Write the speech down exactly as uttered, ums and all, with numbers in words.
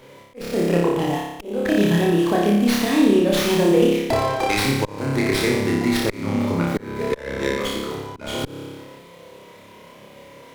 Estoy preocupada. Tengo que llevar a mi hijo al dentista y no sé a dónde ir. Es importante que sea un dentista y no un comercial que te haga el diagnóstico.